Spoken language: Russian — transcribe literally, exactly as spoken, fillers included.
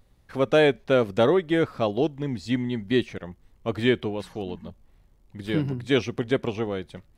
хватает в дороге холодным зимним вечером. А где это у вас холодно? Где? Где же, где проживаете?